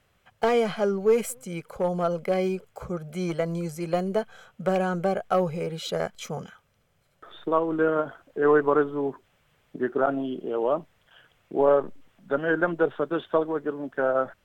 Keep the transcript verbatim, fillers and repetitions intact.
ئایا هەڵوێستی کۆمەڵگەی کوردی لە نیوزیلەندە بەرامبەر ئەو هێرشە چۆنە؟ سڵاو لە ئێوەی بەڕێز و گێگرانی ئێوە و دەمێت لەم دەرفەتەش سەڵگوەگرم کە